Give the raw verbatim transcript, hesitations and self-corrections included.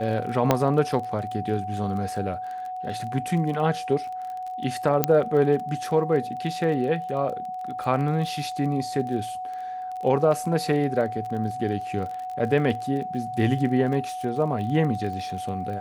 Ramazan'da çok fark ediyoruz biz onu mesela. Ya işte bütün gün aç dur. İftarda böyle bir çorba iç, iki şey ye. Ya karnının şiştiğini hissediyorsun. Orada aslında şeyi idrak etmemiz gerekiyor. Ya demek ki biz deli gibi yemek istiyoruz ama yiyemeyeceğiz işin sonunda.